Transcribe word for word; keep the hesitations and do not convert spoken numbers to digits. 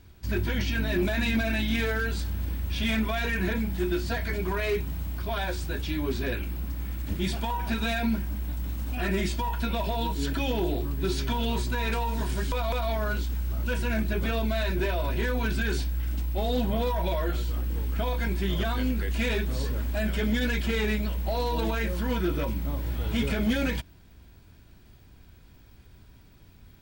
Institution in many, many years, she invited him to the second grade class that she was in. He spoke to them, and he spoke to the whole school. The school stayed over for twelve hours listening to Bill Mandel. Here was this old warhorse talking to young kids and communicating all the way through to them. He communicated